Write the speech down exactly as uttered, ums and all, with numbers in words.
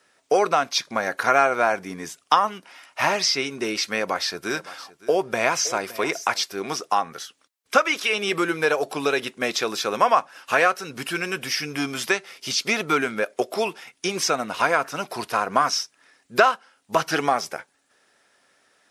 oradan çıkmaya karar verdiğiniz an her şeyin değişmeye başladığı o beyaz sayfayı açtığımız andır. Tabii ki en iyi bölümlere, okullara gitmeye çalışalım ama hayatın bütününü düşündüğümüzde hiçbir bölüm ve okul insanın hayatını kurtarmaz da batırmaz da.